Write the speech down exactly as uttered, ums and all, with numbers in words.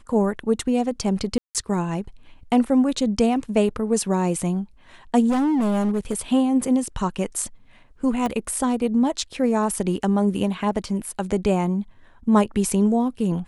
court which we have attempted to describe, and from which a damp vapor was rising, a young man with his hands in his pockets, who had excited much curiosity among the inhabitants of the den, might be seen walking.